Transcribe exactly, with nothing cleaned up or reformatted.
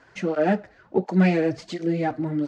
olarak okuma yaratıcılığı yapmamız